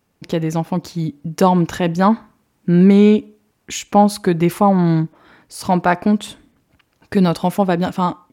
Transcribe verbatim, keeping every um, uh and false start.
qu'il y a des enfants qui dorment très bien, mais je pense que des fois, on se rend pas compte que notre enfant va bien. Enfin,